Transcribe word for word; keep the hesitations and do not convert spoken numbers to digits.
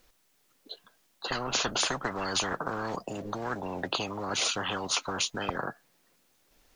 Township Supervisor Earl A. Gordon became Rochester Hills' first mayor.